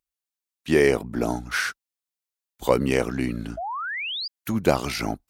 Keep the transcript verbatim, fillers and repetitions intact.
Pierre blanche, première lune, tout d'argent